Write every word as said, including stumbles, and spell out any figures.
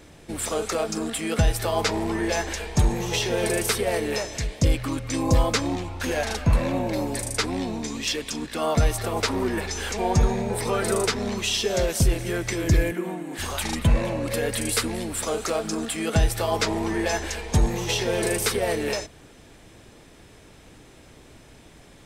Souffre comme nous, tu restes en boule. Touche le ciel, écoute-nous en boucle. Bouge tout en restant cool. On ouvre nos bouches, c'est mieux que le Louvre. Tu doutes, tu souffres comme nous, tu restes en boule. Touche le ciel.